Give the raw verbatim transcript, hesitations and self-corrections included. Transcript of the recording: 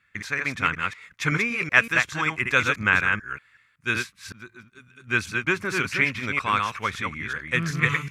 It's saving time. To me, at this point, it doesn't matter. This, this business of changing the clocks twice a year, it's,